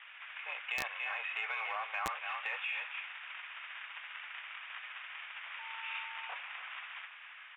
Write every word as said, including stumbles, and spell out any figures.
Again, nice even, well balanced stitch.